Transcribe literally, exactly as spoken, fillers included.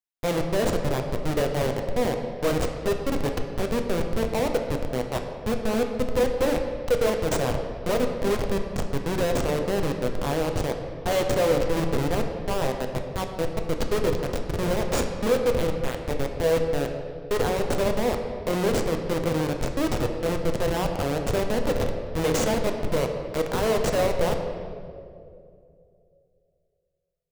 And it doesn't have to be that all the time. Once the people, everything from all the people are good night to get back. To help us out. What important to do that already with I X L. I X L is going to be that file at the top of the Twitter from two X. Look at impact and it says that it I X L more. And this is taking an exclusive benefit and out I X L method. And they sign up today at I X L dot com.